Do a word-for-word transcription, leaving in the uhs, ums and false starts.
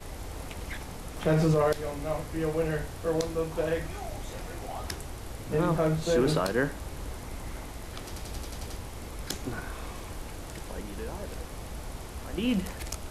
Chances are you'll not be a winner for one of those bags. No, Suicider. If I need it either. I need